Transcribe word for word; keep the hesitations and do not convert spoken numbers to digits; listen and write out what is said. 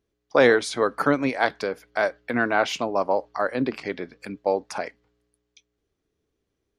Players who are currently active at international level are indicated in bold type.